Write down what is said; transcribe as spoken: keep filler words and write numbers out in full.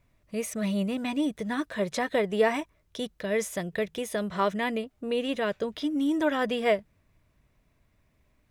इस महीने मैंने इतना खर्चा कर दिया है कि कर्ज संकट की संभावना ने मेरी रातों की नींद उड़ा दी है।